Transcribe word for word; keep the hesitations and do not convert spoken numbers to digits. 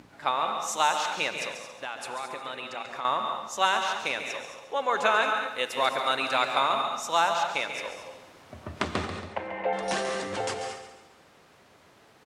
com slash cancel. That's rocketmoney.com slash cancel. One more time, it's rocketmoney.com slash cancel.